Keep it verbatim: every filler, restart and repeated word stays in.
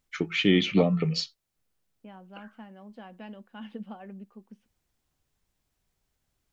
Çok şeyi sulandırmasın. Ya zaten Olcay, ben o karnabaharın bir kokusu